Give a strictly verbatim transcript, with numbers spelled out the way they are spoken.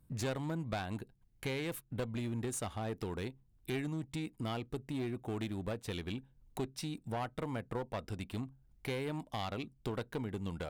German bank K F ഡബ്ല്യുവിന്റെ സഹായത്തോടെ എഴുന്നൂറ്റി നാൽപ്പത്തിയേഴ് കോടി രൂപ ചെലവിൽ കൊച്ചി വാട്ടർ മെട്രോ പദ്ധതിക്കും കെ എം ആർ എൽ തുടക്കമിടുന്നുണ്ട്.